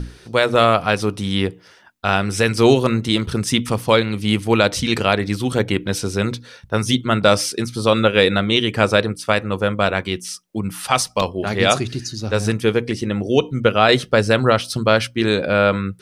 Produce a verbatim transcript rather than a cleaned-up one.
Weather, also die ähm, Sensoren, die im Prinzip verfolgen, wie volatil gerade die Suchergebnisse sind, dann sieht man das insbesondere in Amerika seit dem zweiten November, da geht's unfassbar hoch her. Da geht's richtig zur Sache. Da sind wir wirklich in einem roten Bereich, bei SEMrush zum Beispiel, ähm,